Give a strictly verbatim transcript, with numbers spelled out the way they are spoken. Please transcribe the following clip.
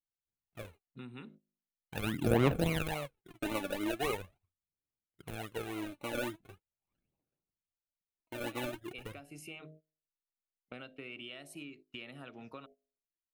Uh-huh. Y venía con una, con una gran hueva. Es casi siempre. Bueno, te diría si tienes algún conocido